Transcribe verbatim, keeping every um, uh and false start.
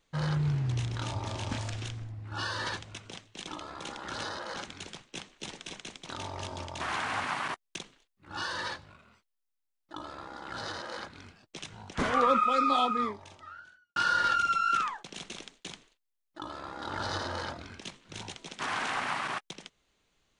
want my mommy.